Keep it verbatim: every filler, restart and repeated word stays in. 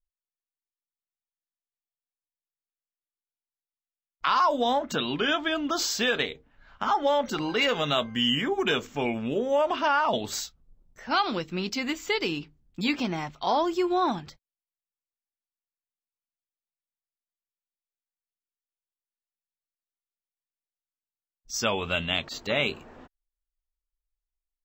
I want to live in the city. I want to live in a beautiful, warm house. Come with me to the city. You can have all you want. So the next day,